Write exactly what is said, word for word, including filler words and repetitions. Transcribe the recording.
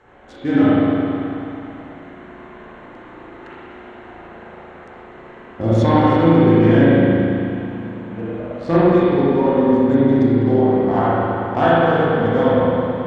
Skinner. Uh, Something again. Some people thought he was thinking to go on. I, I personally don't.